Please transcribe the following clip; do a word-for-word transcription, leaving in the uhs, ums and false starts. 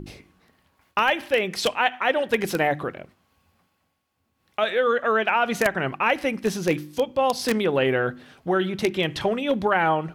I think, so I, I don't think it's an acronym. Uh, or, or an obvious acronym. I think this is a football simulator where you take Antonio Brown,